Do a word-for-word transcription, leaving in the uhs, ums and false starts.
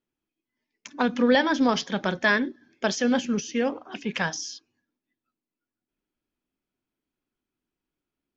El problema es mostra, per tant, per ser una solució eficaç.